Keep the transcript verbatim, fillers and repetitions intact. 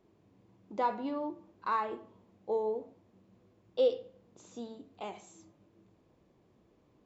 W I O eight C S